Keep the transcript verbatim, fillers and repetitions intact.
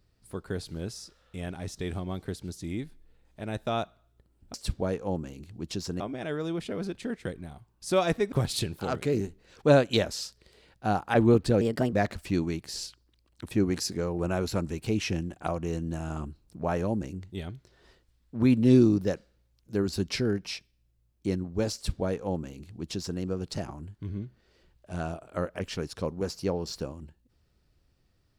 for Christmas, and I stayed home on Christmas Eve, and I thought, it's Wyoming, which is an... Oh, man, I really wish I was at church right now. So I think the question for Okay. me. Well, yes. Uh, I will tell you, going back a few weeks, a few weeks ago, when I was on vacation out in um, Wyoming, yeah, we knew that there was a church in West Wyoming, which is the name of a town, mm-hmm. uh, or actually it's called West Yellowstone.